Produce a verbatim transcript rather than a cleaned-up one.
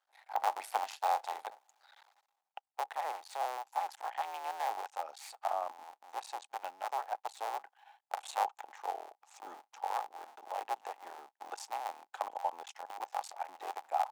How about we finish that, David? Okay, so thanks for hanging in there with us. Um, this has been another episode of Self-Control Through Torah. We're delighted that you're listening and coming along this journey with us. I'm David Gott.